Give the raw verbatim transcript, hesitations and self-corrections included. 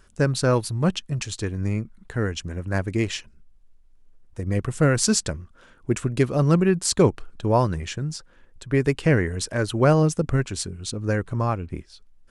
themselves much interested in the encouragement of navigation. They may prefer a system which would give unlimited scope to all nations to be the carriers as well as the purchasers of their commodities.